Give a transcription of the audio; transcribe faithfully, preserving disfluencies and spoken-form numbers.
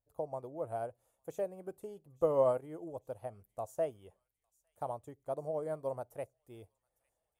kommande år här. Försäljning i butik bör ju återhämta sig, kan man tycka. De har ju ändå de här trettio